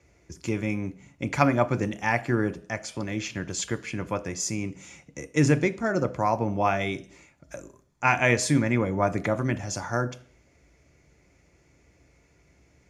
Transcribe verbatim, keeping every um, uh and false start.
is giving and coming up with an accurate explanation or description of what they've seen is a big part of the problem. Why, I assume anyway, why the government has a hard